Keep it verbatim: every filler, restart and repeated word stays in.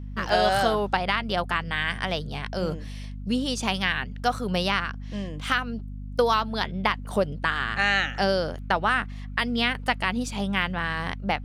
เออคือไปด้านเดียวกันนะอะไรเงี้ยเออวิธีใช้งานก็คือไม่ยากทำตัวเหมือนดัดขนตาเออแต่ว่าอันเนี้ยจากการที่ใช้งานมาแบบ